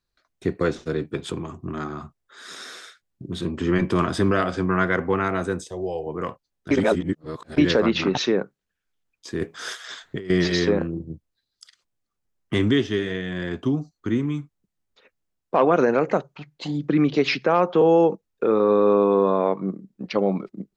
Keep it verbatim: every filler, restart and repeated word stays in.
che poi sarebbe insomma una semplicemente una sembra, sembra una carbonara senza uovo, però la Il ceci Galicia dici, sì, sì. E, sì, sì. e invece tu, primi? Ma guarda, in realtà tutti i primi che hai citato, eh, diciamo,